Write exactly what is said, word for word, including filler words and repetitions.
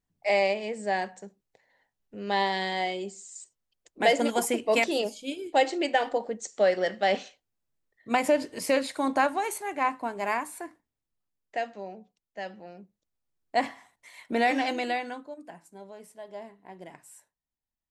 É, exato. Mas. Mas Mas me quando conta um você quer pouquinho. assistir. Pode me dar um pouco de spoiler, vai. Mas se eu, se eu te contar, vou estragar com a graça. Tá bom, tá bom. Melhor, não- é melhor não contar, senão eu vou estragar a graça.